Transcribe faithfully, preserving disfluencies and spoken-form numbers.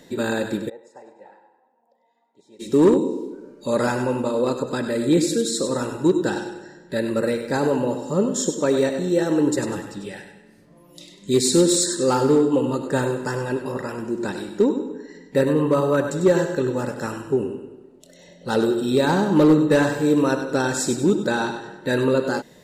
tiba di Betsaida. Di situ orang membawa kepada Yesus seorang buta dan mereka memohon supaya ia menjamah dia. Yesus lalu memegang tangan orang buta itu dan membawa dia keluar kampung. Lalu ia meludahi mata si buta dan meletakkan